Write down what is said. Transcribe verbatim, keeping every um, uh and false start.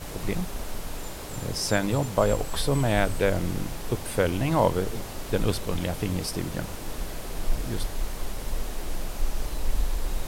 problem. Sen jobbar jag också med uppföljning av den ursprungliga fingerstudien. Just